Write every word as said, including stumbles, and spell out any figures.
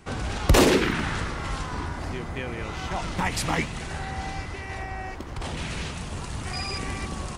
Superior shot. Thanks, mate.